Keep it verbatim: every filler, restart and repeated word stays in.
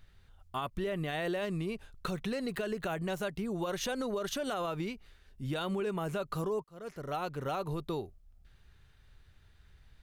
आपल्या न्यायालयांनी खटले निकाली काढण्यासाठी वर्षानुवर्षं लावावी, यामुळे माझा खरोखरच राग राग होतो.